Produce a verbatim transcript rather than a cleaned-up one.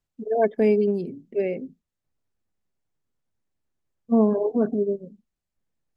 一会儿推给你，对，嗯，我会推给你。